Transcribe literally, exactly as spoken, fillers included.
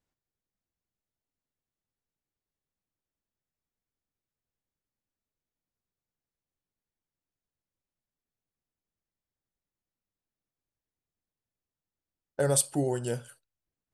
È una spugna.